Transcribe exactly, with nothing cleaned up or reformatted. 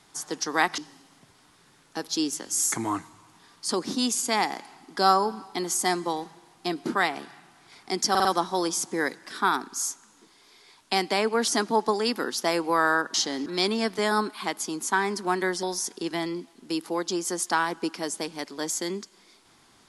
It's the direction of Jesus. Come on. So he said, go and assemble and pray until the Holy Spirit comes. And they were simple believers. They were, many of them had seen signs, wonders, even before Jesus died, because they had listened